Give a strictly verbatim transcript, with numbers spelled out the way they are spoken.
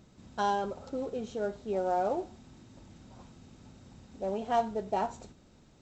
Um, who is your hero? Then we have the best